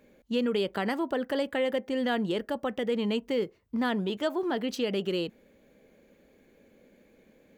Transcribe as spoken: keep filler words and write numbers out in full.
என்னுடைய கனவு பல்கலைக்கழகத்தில் நான் ஏற்கப்பட்டதை நினைத்து நான் மிகவும் மகிழ்ச்சியடைகிறேன்.